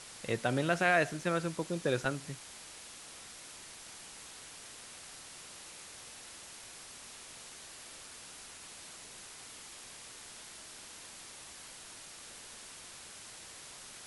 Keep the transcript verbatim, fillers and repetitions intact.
Eh, también la saga de Cell se me hace un poco interesante.